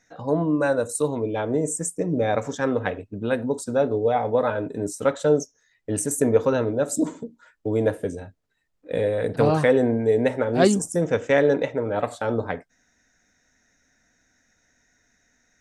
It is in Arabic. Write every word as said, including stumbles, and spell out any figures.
هم نفسهم اللي عاملين السيستم ما يعرفوش عنه حاجه. البلاك بوكس ده جواه عباره عن انستراكشنز السيستم بياخدها من نفسه وبينفذها. آه، انت اه. متخيل ان ان احنا عاملين ايوه. سيستم ففعلا احنا ما نعرفش عنه حاجه.